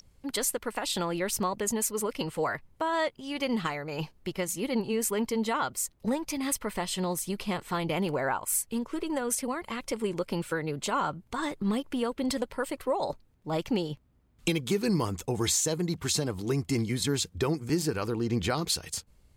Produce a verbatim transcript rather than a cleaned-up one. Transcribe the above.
Just the professional your small business was looking for. But you didn't hire me because you didn't use LinkedIn Jobs. LinkedIn has professionals you can't find anywhere else, including those who aren't actively looking for a new job, but might be open to the perfect role, like me. In a given month, over seventy percent of LinkedIn users don't visit other leading job sites.